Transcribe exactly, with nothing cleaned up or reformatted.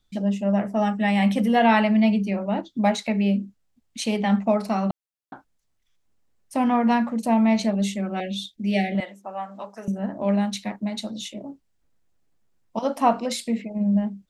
çalışıyorlar falan filan. Yani kediler alemine gidiyorlar. Başka bir şeyden, portaldan. Sonra oradan kurtarmaya çalışıyorlar diğerleri falan. O kızı oradan çıkartmaya çalışıyor. O da tatlış bir filmdi.